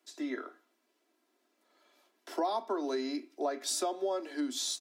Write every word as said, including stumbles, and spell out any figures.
steer. Properly, like someone who's